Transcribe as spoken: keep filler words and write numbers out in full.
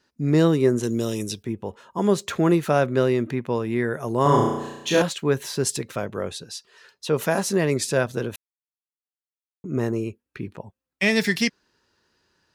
millions and millions of people, almost twenty-five million people a year alone, just with cystic fibrosis. So fascinating stuff that affects many people. And if you're keeping